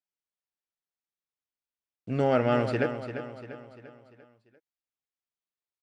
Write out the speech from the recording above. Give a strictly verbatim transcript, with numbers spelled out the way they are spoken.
No, hermano, sí le...